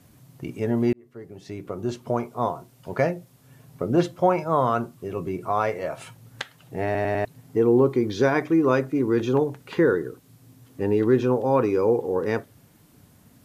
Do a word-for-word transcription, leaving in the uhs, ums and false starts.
the intermediate frequency from this point on, okay? From this point on, it'll be I F. And it'll look exactly like the original carrier and the original audio or amp